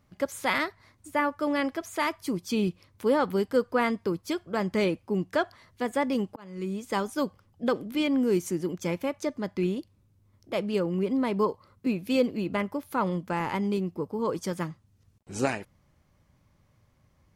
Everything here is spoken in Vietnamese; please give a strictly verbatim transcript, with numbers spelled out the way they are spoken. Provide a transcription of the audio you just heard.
cấp xã, giao công an cấp xã chủ trì, phối hợp với cơ quan, tổ chức, đoàn thể cung cấp và gia đình quản lý, giáo dục, động viên người sử dụng trái phép chất ma túy. Đại biểu Nguyễn Mai Bộ, Ủy viên Ủy ban Quốc phòng và An ninh của Quốc hội cho rằng Giải